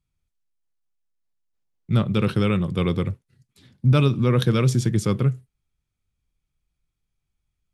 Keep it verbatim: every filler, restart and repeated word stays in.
No, Dorohedoro no, Doro Doro. Doro, Dorohedoro sí sé que es otra.